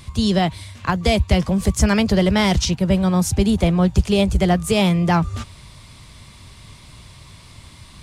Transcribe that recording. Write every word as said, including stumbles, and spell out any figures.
attive addette al confezionamento delle merci che vengono spedite ai molti clienti dell'azienda.